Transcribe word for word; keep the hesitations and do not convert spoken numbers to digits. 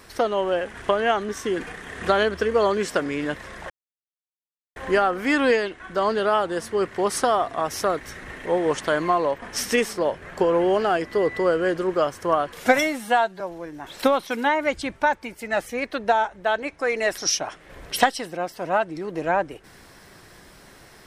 Ustanove, pa ja mislim da ne bi trebalo ništa mijenjati. Ja vjerujem da oni rade svoj posao, a sad ovo što je malo stislo korona i to, to je već druga stvar. Prezadovoljna. To su najveći patnici na svijetu da, da niko i ne sluša. Šta će zdravstvo radi? Ljudi radi.